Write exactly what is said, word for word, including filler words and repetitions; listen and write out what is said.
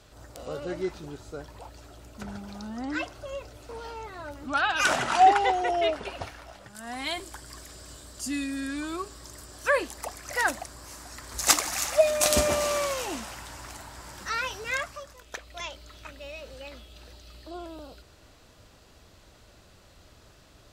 But they're getting you, sir. One. I can't swim. Wow. Oh. One, two, three. Go. Yay! Alright, now take a... Wait, I did it again.